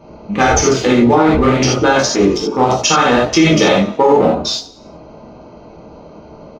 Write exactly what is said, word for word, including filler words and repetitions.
captures a wide range of landscapes across China, Xinjiang province.